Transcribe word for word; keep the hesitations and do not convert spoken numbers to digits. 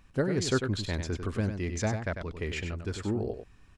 Various circumstances prevent the exact application of this rule.